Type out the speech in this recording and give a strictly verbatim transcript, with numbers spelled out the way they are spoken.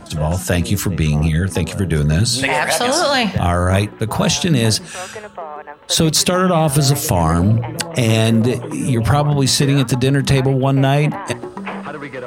First of all, thank you for being here. Thank you for doing this. Absolutely. All right. The question is, so it started off as a farm, and you're probably sitting at the dinner table one night.